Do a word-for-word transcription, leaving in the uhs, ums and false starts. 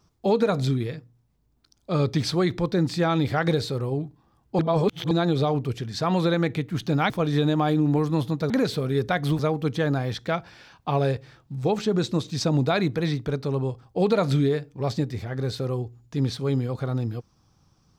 odradzuje tých svojich potenciálnych agresorov, aby na ňo zaútočili. Samozrejme, keď už ten akvali, že nemá inú možnosť, no tak agresor je tak zaútočí aj na Eška, ale vo všeobecnosti sa mu darí prežiť preto, lebo odradzuje vlastne tých agresorov tými svojimi ochrannými.